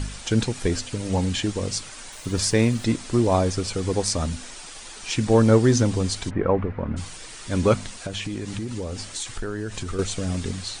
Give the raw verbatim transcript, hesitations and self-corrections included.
gentle-faced young woman she was, with the same deep blue eyes as her little son. She bore no resemblance to the elder woman, and looked, as she indeed was, superior to her surroundings.